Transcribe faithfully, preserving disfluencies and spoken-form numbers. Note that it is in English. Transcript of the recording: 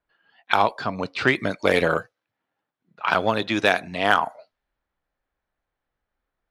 outcome with treatment later. I want to do that now.